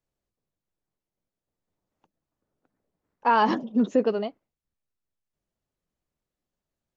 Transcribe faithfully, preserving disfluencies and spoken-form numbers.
ああ、そういうことね。